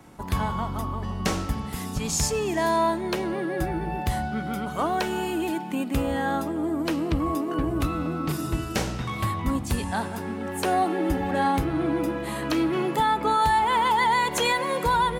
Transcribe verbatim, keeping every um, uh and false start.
一世人不予伊治疗，每一暗总有人不敢过情关